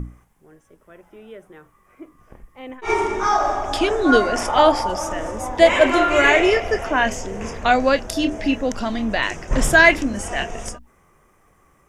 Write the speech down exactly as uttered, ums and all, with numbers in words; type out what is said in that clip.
I want to say quite a few years now. And Kim Lewis also says that the variety of the classes are what keep people coming back, aside from the staff itself.